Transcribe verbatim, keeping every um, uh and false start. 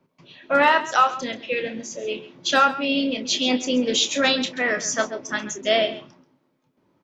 Arabs often appeared in the city, shopping and chanting their strange prayers several times a day.